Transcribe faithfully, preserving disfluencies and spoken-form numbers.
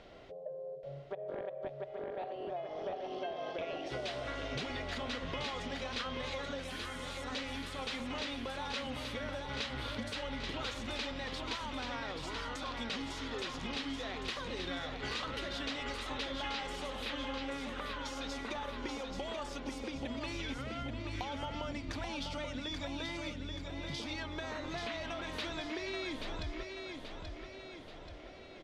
When it come to balls, nigga, I'm the illest. I hear you talking money, but I don't feel it. You twenty plus living at your mama house, talking Gucci this, Louis that, cut it out. I'm catching niggas telling lies so freely. Since you gotta be a boss to speak to me. All my money clean, straight legally. G M L A, know they feeling me.